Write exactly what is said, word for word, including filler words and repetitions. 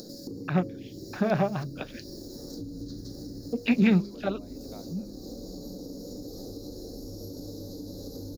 चल